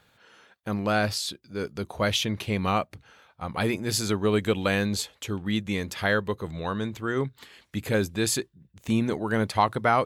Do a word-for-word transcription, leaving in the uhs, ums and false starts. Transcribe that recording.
unless the, the question came up. Um, I think this is a really good lens to read the entire Book of Mormon through, because this theme that we're going to talk about